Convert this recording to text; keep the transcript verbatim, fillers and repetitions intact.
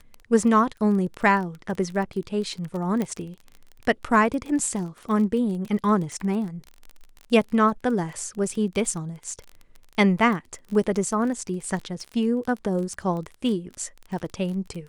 was not only proud of his reputation for honesty, but prided himself on being an honest man. Yet not the less was he dishonest, and that with a dishonesty such as few of those called thieves have attained to.